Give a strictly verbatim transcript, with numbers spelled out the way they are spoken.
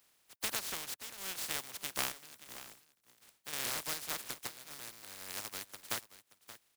Det, der så skidt ud, ser måske bare middelbart. Jeg har faktisk haft et par med en, jeg har været i kontakt